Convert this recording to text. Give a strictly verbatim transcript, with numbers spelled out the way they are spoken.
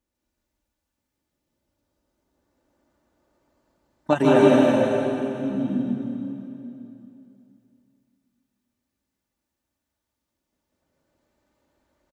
Varian.